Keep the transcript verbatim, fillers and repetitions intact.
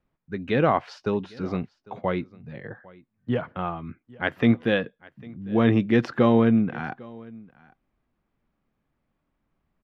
the get off still just isn't quite there. Yeah. Um, I think that when he gets going, I,